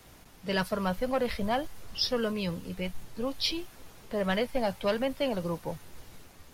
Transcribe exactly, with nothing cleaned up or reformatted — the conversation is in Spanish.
De la formación original, solo Myung y Petrucci permanecen actualmente en el grupo.